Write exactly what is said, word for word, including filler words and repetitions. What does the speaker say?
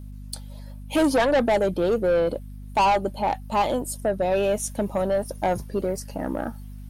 His younger brother David filed the pat- patents for various components of Peter's camera.